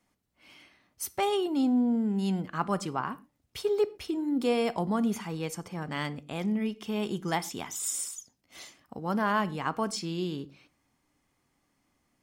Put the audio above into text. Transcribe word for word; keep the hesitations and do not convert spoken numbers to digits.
스페인인인 아버지와 필리핀계 어머니 사이에서 태어난 엔리케 이글레시아스. 워낙 이 아버지